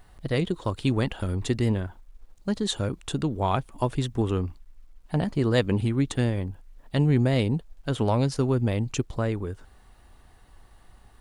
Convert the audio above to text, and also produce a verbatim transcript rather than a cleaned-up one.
At eight o'clock he went home to dinner, let us hope to the wife of his bosom, and at eleven he returned, and remained as long as there were men to play with.